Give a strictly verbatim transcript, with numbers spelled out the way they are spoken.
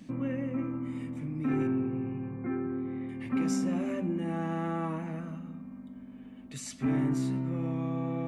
away from me. I guess I'm now dispensable.